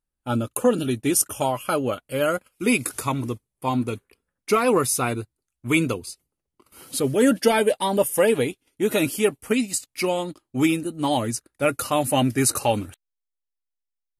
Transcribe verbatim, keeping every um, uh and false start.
And currently this car have an air leak coming from the driver's side windows. So when you drive on the freeway, you can hear pretty strong wind noise that come from this corner.